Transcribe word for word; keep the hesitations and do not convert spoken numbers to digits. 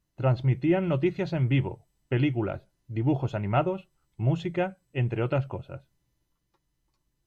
Transmitían noticias en vivo, películas, dibujos animados, música, entre otras cosas.